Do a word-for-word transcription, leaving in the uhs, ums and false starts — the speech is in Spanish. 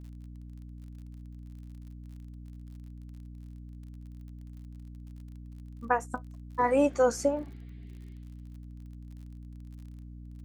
Bastante clarito, sí.